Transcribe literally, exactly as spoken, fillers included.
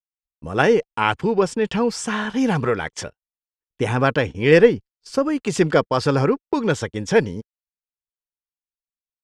मलाई आफू बस्ने ठाउँ साह्रै राम्रो लाग्छ। त्यहाँबाट हिँडेरै सबै किसिमका पसलहरू पुग्न सकिन्छ नि।